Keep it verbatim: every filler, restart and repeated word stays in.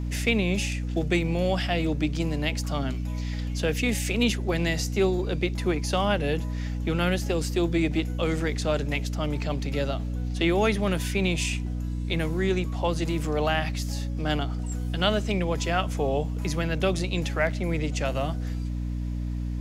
Finish will be more how you'll begin the next time. So if you finish when they're still a bit too excited, you'll notice they'll still be a bit overexcited next time you come together. So you always want to finish in a really positive, relaxed manner. Another thing to watch out for is when the dogs are interacting with each other,